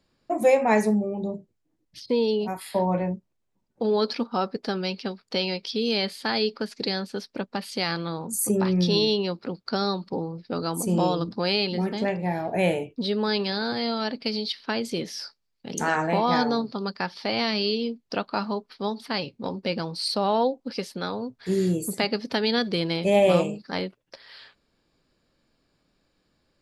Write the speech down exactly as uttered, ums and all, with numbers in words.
não vê mais o mundo Sim, lá fora. um outro hobby também que eu tenho aqui é sair com as crianças para passear no pro Sim, parquinho, pro campo, jogar uma bola sim, com eles, muito né? legal. É, De manhã é a hora que a gente faz isso. Eles ah, acordam, legal. tomam café, aí troca a roupa, vamos sair. Vamos pegar um sol, porque senão não Isso. pega vitamina D, né? Vamos, É, aí